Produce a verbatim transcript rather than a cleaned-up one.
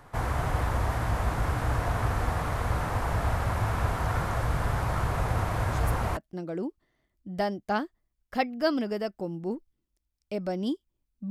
ರತ್ನಗಳು, ದಂತ, ಖಡ್ಗಮೃಗದ ಕೊಂಬು, ಎಬನಿ,